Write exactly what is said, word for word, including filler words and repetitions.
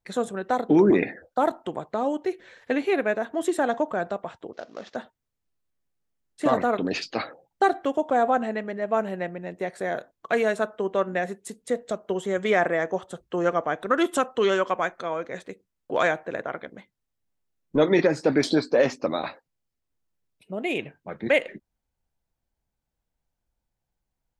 Se on semmoinen tarttuva, tarttuva tauti. Eli hirveätä. Mun sisällä koko ajan tapahtuu tämmöistä. Tarttumista. Tar- tarttuu koko ajan vanheneminen, vanheneminen, tiedätkö, ja ai ai sattuu tonne, ja sitten sit, sit sattuu siihen viereen, ja kohta sattuu joka paikka. No nyt sattuu jo joka paikka oikeasti, kun ajattelee tarkemmin. No miten sitä pystyy sitten estämään? No niin. Me...